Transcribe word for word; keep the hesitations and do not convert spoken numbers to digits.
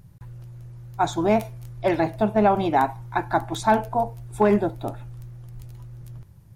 A su vez, el rector de la unidad Azcapotzalco fue el Dr.